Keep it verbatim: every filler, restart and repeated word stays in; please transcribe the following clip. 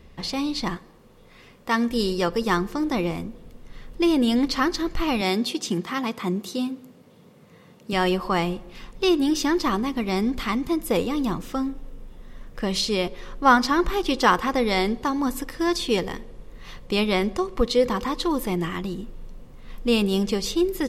山上，当地有个养蜂的人，列宁常常派人去请他来谈天。有一回，列宁想找那个人谈谈怎样养蜂，可是往常派去找他的人到莫斯科去了，别人都不知道他住在哪里。列宁就亲自